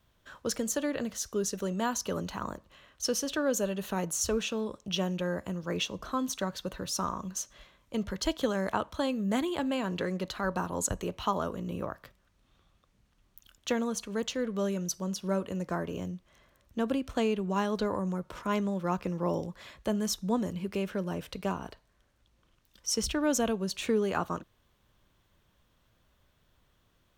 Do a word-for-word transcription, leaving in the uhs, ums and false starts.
was considered an exclusively masculine talent, so Sister Rosetta defied social, gender, and racial constructs with her songs, in particular outplaying many a man during guitar battles at the Apollo in New York. Journalist Richard Williams once wrote in The Guardian, "Nobody played wilder or more primal rock and roll than this woman who gave her life to God." Sister Rosetta was truly avant.